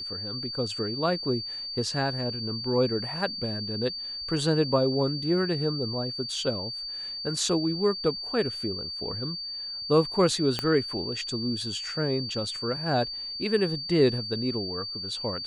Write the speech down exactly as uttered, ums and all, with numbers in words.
for him because very likely his hat had an embroidered hatband in it, presented by one dearer to him than life itself, and so we worked up quite a feeling for him, though of course he was very foolish to lose his train just for a hat, even if it did have the needlework of his heart